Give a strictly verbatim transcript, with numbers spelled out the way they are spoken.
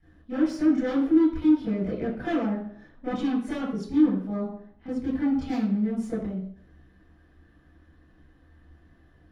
You're so dreadfully pink-haired that your colour, which in itself is beautiful, has become tan and insipid.